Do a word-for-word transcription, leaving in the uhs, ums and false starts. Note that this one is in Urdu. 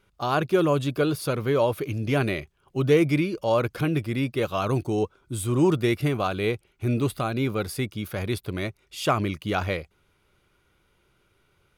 آرکیالوجیکل سروے آف انڈیا نے ادے گیری اور کھنڈگیری کے غاروں کو ضرور دیکھیں والے ہندوستانی ورثے کی فہرست میں شامل کیا ہے۔